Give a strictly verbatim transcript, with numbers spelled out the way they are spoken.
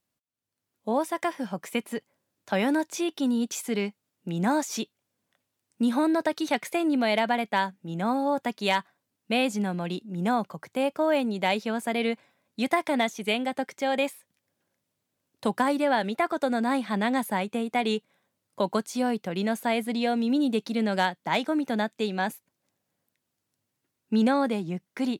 大阪府北摂豊野地域に位置する箕面市。日本の滝百選にも選ばれた箕面大滝や明治の森箕面国定公園に代表される豊かな自然が特徴です。都会では見たことのない花が咲いていたり、心地よい鳥のさえずりを耳にできるのが醍醐味となっています。箕面でゆっくり